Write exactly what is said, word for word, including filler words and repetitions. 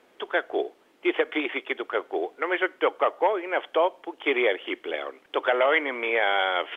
του κακού. Τι θα πει η ηθική του κακού? Νομίζω ότι το κακό είναι αυτό που κυριαρχεί πλέον. Το καλό είναι μια